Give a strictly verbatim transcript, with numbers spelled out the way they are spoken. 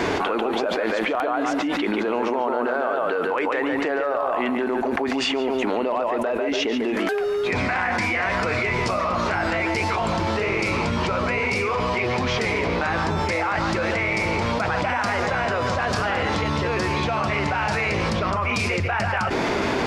Notre groupe s'appelle Spiral Mystique et nous allons jouer en l'honneur de Brittany Taylor, une de nos compositions. Tu m'en auras fait baver, chienne de vie. Tu m'as mis un collier de force avec des grands poussés. Je vais au pied couché, ma bouffée rationnée. Pas de caresse, un ox, ça serait, chienne de vie, j'en ai bavé, j'en vis les bâtards.